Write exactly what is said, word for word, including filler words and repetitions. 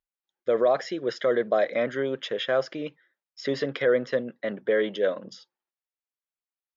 The Roxy was started by Andrew Cheshowski, Susan Carrington and Barry Jones.